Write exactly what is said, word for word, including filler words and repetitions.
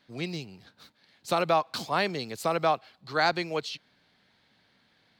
winning. It's not about climbing. It's not about grabbing what's